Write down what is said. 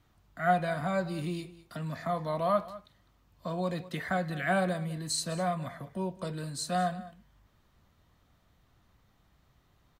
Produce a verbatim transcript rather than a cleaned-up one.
على هذه المحاضرات، وهو الاتحاد العالمي للسلام وحقوق الإنسان